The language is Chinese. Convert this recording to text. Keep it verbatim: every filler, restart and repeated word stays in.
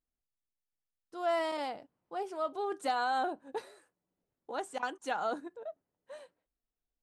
对，为什么不讲？我想讲。